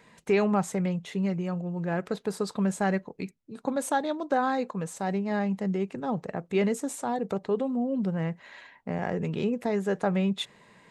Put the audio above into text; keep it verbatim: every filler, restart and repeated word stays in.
ter uma sementinha ali em algum lugar para as pessoas começarem a, co- e, e começarem a mudar e começarem a entender que não, terapia é necessário para todo mundo, né? É, ninguém está exatamente